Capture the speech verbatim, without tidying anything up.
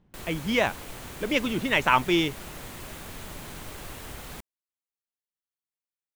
ไอ้เหี้ยแล้วเมียกูอยู่ที่ไหนสามปี